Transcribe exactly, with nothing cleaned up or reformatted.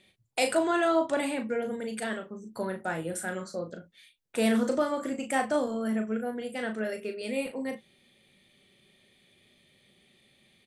Es como lo, por ejemplo, los dominicanos con, con el país, o sea, nosotros, que nosotros podemos criticar todo de República Dominicana, pero de que viene un